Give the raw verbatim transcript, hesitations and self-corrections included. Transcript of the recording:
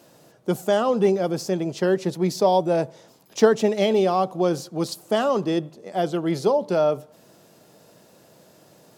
The founding of Ascending Church, as we saw, the church in Antioch was, was founded as a result of